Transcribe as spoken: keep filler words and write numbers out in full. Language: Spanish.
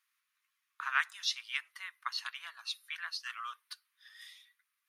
Al año siguiente pasaría a las filas del Olot.